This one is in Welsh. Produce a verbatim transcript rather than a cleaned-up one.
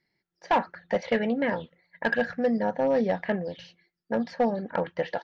Toc, daeth rhywun i mewn a grychmynnodd oleuo canwyll mewn tôn awdurdodol.